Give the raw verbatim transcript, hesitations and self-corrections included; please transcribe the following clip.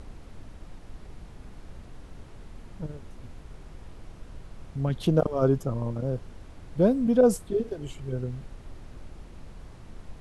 Evet. Makine vari tamamen. Evet. Ben biraz şey de düşünüyorum.